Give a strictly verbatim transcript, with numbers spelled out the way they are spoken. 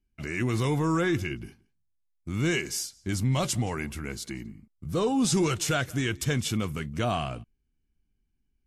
He was overrated. This is much more interesting. Those who attract the attention of the god